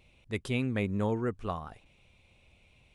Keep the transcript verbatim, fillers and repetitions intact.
The king made no reply.